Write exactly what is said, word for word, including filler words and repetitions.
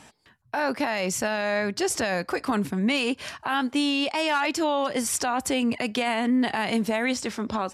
Okay, so just a quick one from me. Um, the A I tour is starting again uh, in various different parts